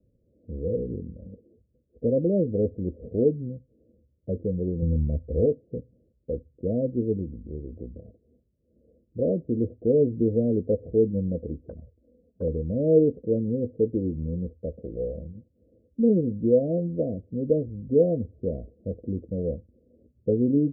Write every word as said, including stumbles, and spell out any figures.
Very nice. С корабля сбросили сходни, а тем временем матросы подтягивали к берегу баржи. Братья легко сбежали по сходням на причал. Эдди Мерри склонился перед ними в поклоне. «Мы ждем вас, не дождемся!» — воскликнул он. «Повелитель